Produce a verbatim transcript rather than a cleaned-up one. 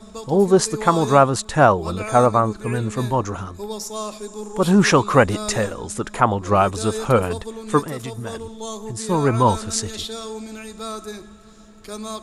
All this the camel drivers tell when the caravans come in from Bodrahan. But who shall credit tales that camel drivers have heard from aged men in so remote a city?